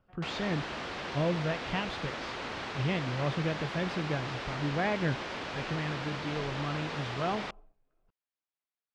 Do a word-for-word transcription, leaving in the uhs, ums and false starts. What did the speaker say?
percent of that cap space. Again, you've also got defensive guys. Bobby Wagner, that command a good deal of money as well.